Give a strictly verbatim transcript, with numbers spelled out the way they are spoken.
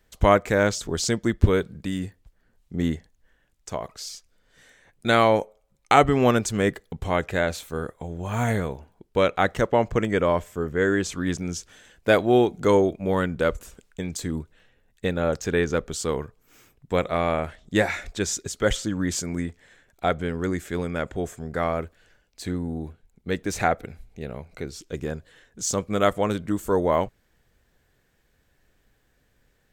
podcast, where simply put, D Me talks. Now, I've been wanting to make a podcast for a while, but I kept on putting it off for various reasons that we'll go more in depth into in uh, today's episode. But uh, yeah, just especially recently, I've been really feeling that pull from God to make this happen, you know, because again, it's something that I've wanted to do for a while.